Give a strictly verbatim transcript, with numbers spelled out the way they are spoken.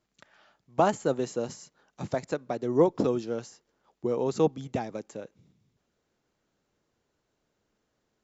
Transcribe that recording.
Bus services affected by the road closures will also be diverted.